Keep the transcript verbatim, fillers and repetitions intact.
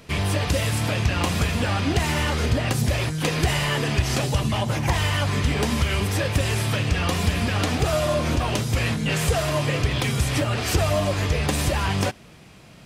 To this phenomenon now, let's make it land and show them all how you move to this phenomenon. Whoa, open your soul, baby, lose control inside.